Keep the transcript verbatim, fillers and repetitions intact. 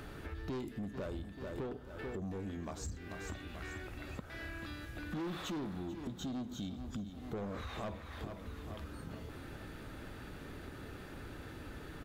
てみたいと思います。YouTube いちにちいっぽんアップ。